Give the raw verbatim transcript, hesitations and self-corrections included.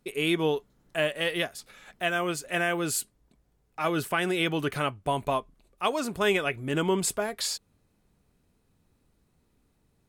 able, uh, uh, yes, and I was, and I was, I was finally able to kind of bump up. I wasn't playing at like minimum specs.